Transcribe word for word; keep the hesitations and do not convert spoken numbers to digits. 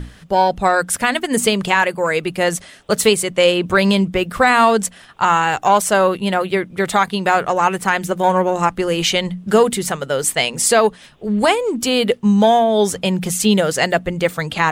ballparks, kind of in the same category because, let's face it, they bring in big crowds. Uh, also, you know, you're you're talking about a lot of times the vulnerable population go to some of those things. So when did malls and casinos end up in different categories?